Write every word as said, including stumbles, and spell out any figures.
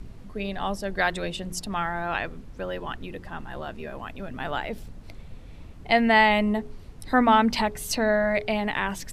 Queen, also graduation's tomorrow. I really want you to come. I love you. I want you in my life. And then her mom texts her and asks